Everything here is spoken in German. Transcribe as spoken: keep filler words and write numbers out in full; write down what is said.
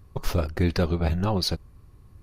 Kupfer gilt darüber hinaus